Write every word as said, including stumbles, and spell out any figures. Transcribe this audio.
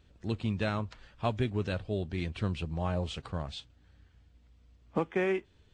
looking down, how big would that hole be in terms of miles across? Okay,